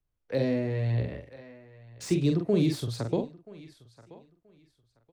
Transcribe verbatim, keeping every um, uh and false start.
é, seguindo com isso, sacou?